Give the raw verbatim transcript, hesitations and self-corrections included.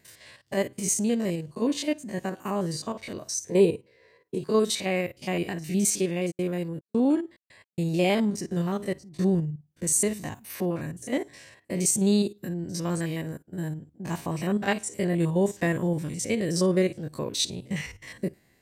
Uh, het is niet omdat je een coach hebt dat dan alles is opgelost. Nee, die coach gaat ga je advies geven, ga je zeggen wat je moet doen. En jij moet het nog altijd doen. Besef dat voorhand. Hè? Het is niet een, zoals dat je een, een afvalgrant pakt en dan je hoofdpijn over is. Hè? Zo werkt een coach niet.